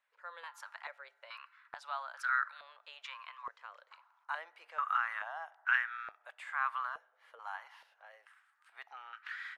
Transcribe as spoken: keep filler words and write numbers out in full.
permanence of everything, as well as our own aging and mortality. I'm Pico Iyer. I'm a traveler for life. I've written